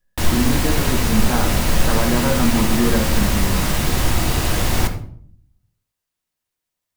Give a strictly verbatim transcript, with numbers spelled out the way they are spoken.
L'invita a representar, treballava amb motllures senzilles.